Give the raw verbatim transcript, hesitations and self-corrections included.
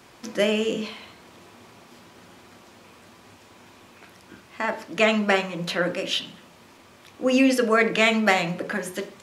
They have gangbang interrogation. We use the word gangbang because the